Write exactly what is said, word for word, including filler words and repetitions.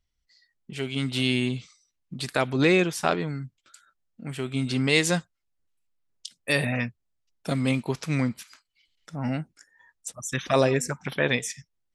Joguinho de, de tabuleiro, sabe? Um, um joguinho de mesa. É, também curto muito. Então, só você falar aí a sua preferência.